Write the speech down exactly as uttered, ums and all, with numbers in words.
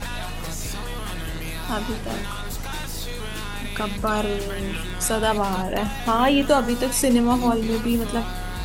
अभी तक गब्बर, सदाबहार है। हाँ ये तो अभी तक सिनेमा हॉल में भी मतलब